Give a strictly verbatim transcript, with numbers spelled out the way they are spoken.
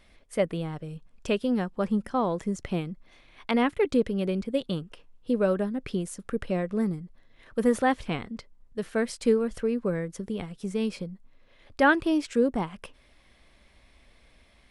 said the abbé, taking up what he called his pen, and after dipping it into the ink, he wrote on a piece of prepared linen, with his left hand, the first two or three words of the accusation. Dantès drew back,